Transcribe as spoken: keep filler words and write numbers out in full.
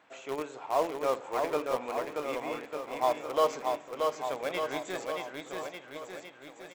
shows how the vertical component of philosophy, philosophy, when it reaches, when it reaches, when it reaches, it reaches.